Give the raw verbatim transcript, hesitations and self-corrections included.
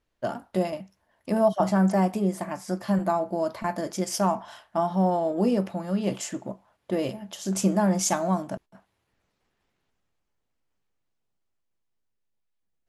的，对，因为我好像在地理杂志看到过它的介绍，然后我也有朋友也去过，对，就是挺让人向往的。